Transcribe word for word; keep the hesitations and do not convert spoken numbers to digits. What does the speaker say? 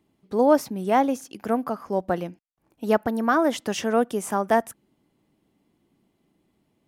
Пло смеялись и громко хлопали. Я понимала, что широкие солдатские